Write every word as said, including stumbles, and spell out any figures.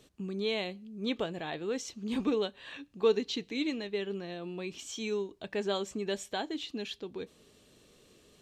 Мне не понравилось, мне было года четыре, наверное, моих сил оказалось недостаточно, чтобы